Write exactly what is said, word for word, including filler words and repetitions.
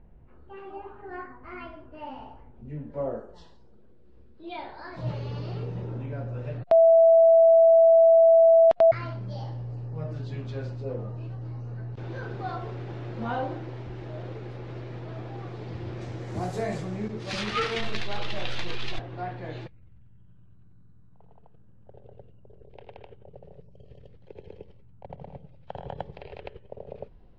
You burped. No, I didn't. You got the hip. I did. What did you just do? What? Now, James, when you when you get in the back there, back there.